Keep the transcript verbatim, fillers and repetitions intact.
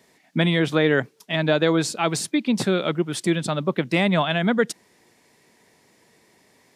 many years later. And uh, there was I was speaking to a group of students on the book of Daniel, and I remember